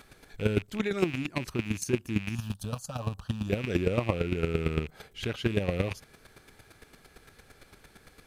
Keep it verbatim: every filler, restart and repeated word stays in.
Euh, tous les lundis, entre dix-sept et dix-huit heures, ça a repris hier d'ailleurs, euh, cherchez l'erreur.